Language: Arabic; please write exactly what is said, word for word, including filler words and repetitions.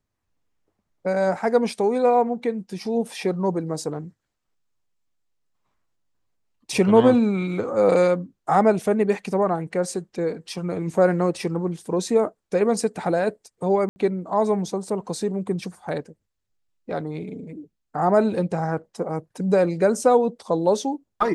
آه، حاجة مش طويلة، ممكن تشوف شيرنوبل مثلا. تشيرنوبل. تمام. آه، عمل فني بيحكي طبعا عن كارثة آه، تشيرن- المفاعل النووي تشيرنوبل في روسيا، تقريبا ست حلقات. هو يمكن أعظم مسلسل قصير ممكن تشوفه في حياتك يعني. عمل انت هت... هتبدأ الجلسة وتخلصه.